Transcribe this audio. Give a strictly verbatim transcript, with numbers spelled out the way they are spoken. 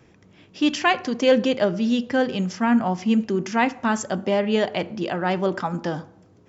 he tried to tailgate a vehicle in front of him to drive past a barrier at the arrival counter